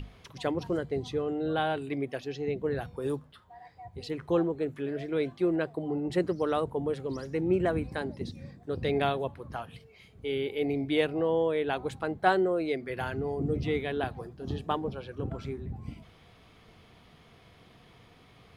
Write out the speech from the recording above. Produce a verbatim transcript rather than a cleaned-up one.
Escuchamos con atención las limitaciones que tienen con el acueducto. Es el colmo que en pleno siglo veintiuno, como un centro poblado como ese, con más de mil habitantes, no tenga agua potable. Eh, en invierno el agua es pantano y en verano no llega el agua, entonces vamos a hacer lo posible.